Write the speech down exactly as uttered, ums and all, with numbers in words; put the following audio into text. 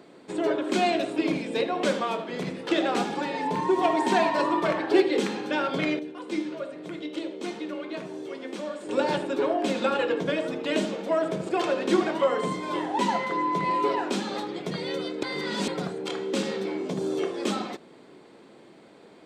Turn to fantasies, they know where my bees. Can I please do what we say? That's the way we kick it. Now I mean, I see the boys in cricket get wicked on ya. When you're first, last, and only line of defense against the worst scum of the universe.